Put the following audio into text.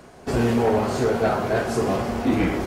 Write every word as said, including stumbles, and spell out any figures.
にもう足がじゃあ操るわ。